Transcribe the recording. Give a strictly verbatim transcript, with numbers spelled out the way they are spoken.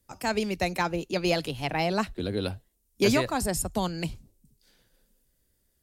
kävi miten kävi ja vieläkin hereillä. Kyllä, kyllä. Ja, ja jokaisessa tonni.